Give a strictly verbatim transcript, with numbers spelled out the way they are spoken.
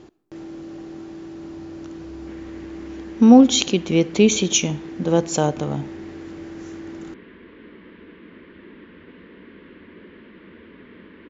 мультики две тысячи двадцатого